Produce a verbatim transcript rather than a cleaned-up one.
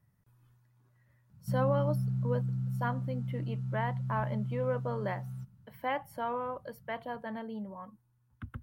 Sorrows with something to eat bread are endurable less. A fat sorrow is better than a lean one.